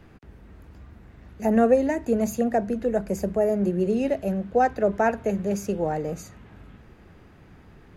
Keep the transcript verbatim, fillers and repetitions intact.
La novela tiene cien capítulos que se pueden dividir en cuatro partes desiguales.